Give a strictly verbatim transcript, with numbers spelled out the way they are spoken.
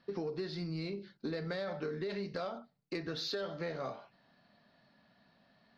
pour désigner les maires de Lérida et de Cervera.